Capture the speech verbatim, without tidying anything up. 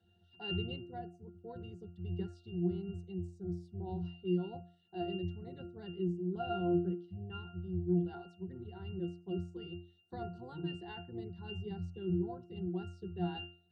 Uh, the main threats for these look to be gusty winds and some small hail, uh, and the tornado threat is low, but it cannot be ruled out. So we're going to be eyeing those closely. From Columbus, Ackerman, Kosciuszko, north and west of that,